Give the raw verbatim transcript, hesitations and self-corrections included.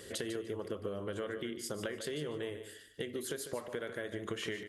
चाहिए होती है, मतलब मेजॉरिटी सनलाइट चाहिए, उन्हें एक दूसरे स्पॉट पे रखा है जिनको शेड